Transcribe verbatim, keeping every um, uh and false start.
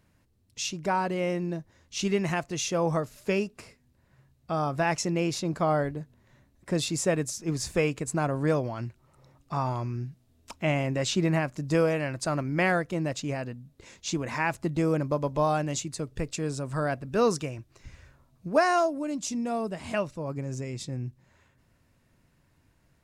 she got in. She didn't have to show her fake uh, vaccination card because she said it's it was fake. It's not a real one. Um, and that she didn't have to do it, and it's un-American that she had to, she would have to do it, and blah, blah, blah. And then she took pictures of her at the Bills game. Well, wouldn't you know, the health organization